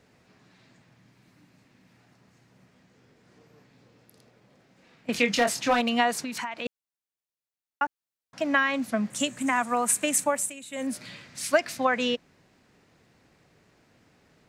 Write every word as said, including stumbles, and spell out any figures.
If you're just joining us, we've had a Falcon nine from Cape Canaveral Space Force Station's Slick forty.